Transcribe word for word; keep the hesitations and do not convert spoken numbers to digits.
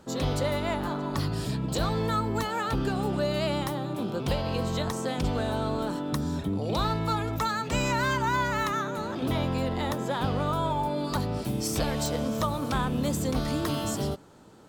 Don't know where I'm going, but baby it's just as well. One foot from the other, naked as I roam, searching for my missing piece.